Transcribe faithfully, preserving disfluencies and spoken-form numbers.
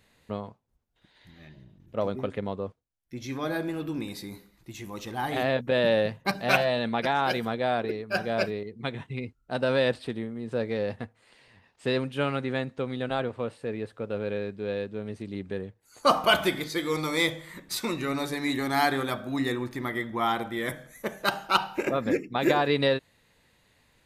No, Eh, provo in ti, qualche modo. ti ci vuole almeno due mesi. Ti ci vuoi, ce l'hai? Eh beh, eh, magari, magari, magari, magari ad averceli, mi sa che se un giorno divento milionario forse riesco ad avere due, due mesi liberi. A parte che secondo me se un giorno sei milionario la Puglia è l'ultima che guardi, eh. Vabbè, magari nel